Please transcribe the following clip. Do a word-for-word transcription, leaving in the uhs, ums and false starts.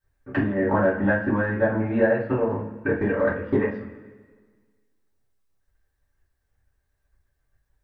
Eh, bueno, al final si voy a dedicar mi vida a eso, prefiero elegir eso.